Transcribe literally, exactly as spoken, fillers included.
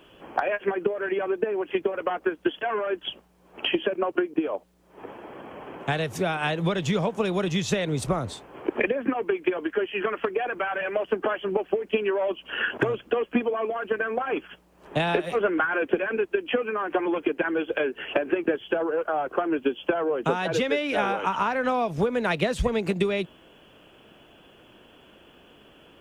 I asked my daughter the other day what she thought about this, the steroids. She said no big deal. And if uh, what did you? Hopefully, what did you say in response? It is no big deal because she's going to forget about it. And most impressionable fourteen-year-olds, those those people are larger than life. Uh, it doesn't matter to them. The, the children aren't going to look at them as, as and think that steroid, uh, Clemens is steroids. Uh, Jimmy, steroids. Uh, I don't know if women. I guess women can do age.